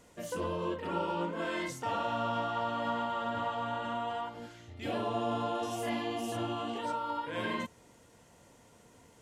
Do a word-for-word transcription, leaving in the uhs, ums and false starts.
Su trono está, Dios en su trono.